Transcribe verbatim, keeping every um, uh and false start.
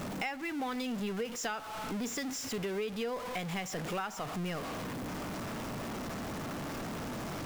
Every morning he wakes up, listens to the radio, and has a glass of milk.